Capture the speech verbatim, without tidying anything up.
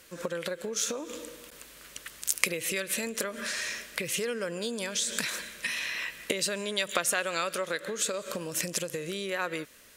Por el recurso creció el centro, crecieron los niños, esos niños pasaron a otros recursos como centros de día,